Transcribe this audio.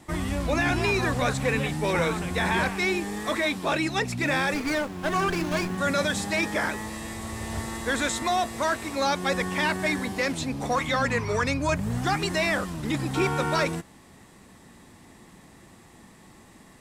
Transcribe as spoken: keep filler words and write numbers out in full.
Well, now neither of us get any photos. You happy? Okay, buddy, let's get out of here. I'm already late for another stakeout. There's a small parking lot by the Cafe Redemption Courtyard in Morningwood. Drop me there, and you can keep the bike.